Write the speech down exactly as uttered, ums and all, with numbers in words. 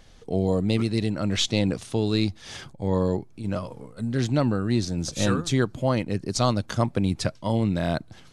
or maybe they didn't understand it fully, or, you know, there's a number of reasons. Sure. And to your point, it, it's on the company to own that